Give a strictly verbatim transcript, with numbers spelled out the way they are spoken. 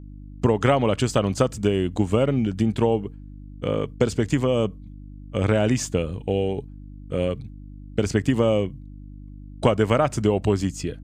programul acesta anunțat de guvern dintr-o uh, perspectivă realistă, o uh, perspectivă cu adevărat de opoziție.